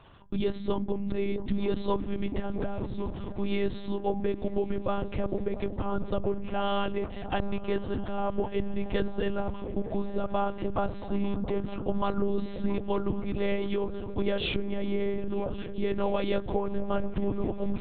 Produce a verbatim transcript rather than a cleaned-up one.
Uyesu ngumni, uyesu vimithangazo, uyesu ombeka ubomi bakhe, abubeke phansi abondlale, anikeze ngabo enikezela ukuze abakhe basinde. Umalusi olungileyo uyashunyayelwa, yena wayekhona emandulo.